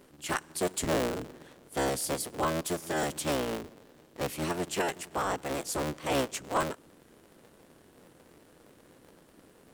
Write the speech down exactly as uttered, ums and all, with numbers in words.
chapter two, verses one to thirteen. If you have a church Bible, it's on page one